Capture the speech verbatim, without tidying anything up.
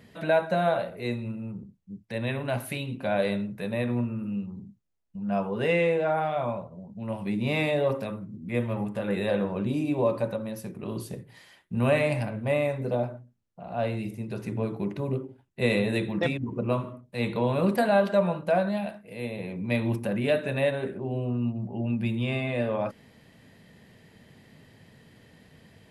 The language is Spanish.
Plata en tener una finca, en tener un, una bodega, unos viñedos, también me gusta la idea de los olivos, acá también se produce nuez, almendra, hay distintos tipos de cultura, eh, de Te- cultivo, perdón. Eh, como me gusta la alta montaña, eh, me gustaría tener un, un viñedo